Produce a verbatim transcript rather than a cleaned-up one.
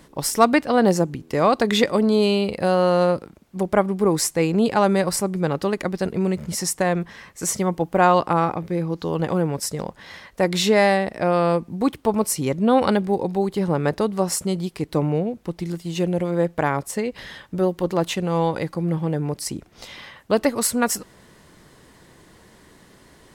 oslabit, ale nezabít, jo? Takže oni uh, opravdu budou stejný, ale my je oslabíme natolik, aby ten imunitní systém se s nima popral a aby ho to neonemocnilo. Takže uh, buď pomocí jednou, anebo obou těchto metod vlastně díky tomu, po této Jennerově práci, bylo potlačeno jako mnoho nemocí. V letech osmnáct